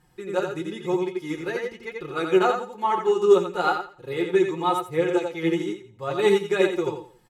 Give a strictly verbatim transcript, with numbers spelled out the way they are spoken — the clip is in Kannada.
ದಿಲ್ಲಿಗೆ ಹೋಗ್ಲಿಕ್ಕೆ ರೈಲ್ ಟಿಕೆಟ್ ರಗಡ ಬುಕ್ ಮಾಡಬಹುದು ಅಂತ ರೈಲ್ವೆ ಗುಮಾಸ್ತ ಹೇಳ್ದ ಕೇಳಿ ಬಲೆ ಹಿಗ್ಗಾಯ್ತು.